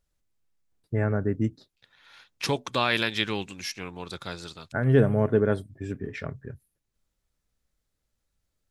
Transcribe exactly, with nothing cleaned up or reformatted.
Yana dedik. Çok daha eğlenceli olduğunu düşünüyorum orada Kaiser'dan. Bence de Morde biraz düz bir şampiyon.